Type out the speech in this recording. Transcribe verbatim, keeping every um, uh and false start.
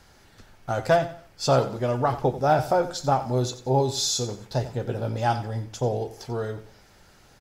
Okay, so we're going to wrap up there, folks. That was us sort of taking a bit of a meandering tour through